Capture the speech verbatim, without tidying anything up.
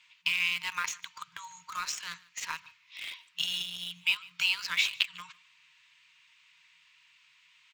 é, da massa do, do croissant, sabe? E, meu Deus, eu achei aquilo